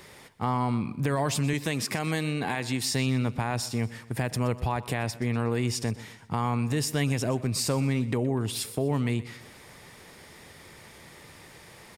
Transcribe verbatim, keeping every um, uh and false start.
Um, there are some new things coming, as you've seen in the past. You know, we've had some other podcasts being released, and um, this thing has opened so many doors for me.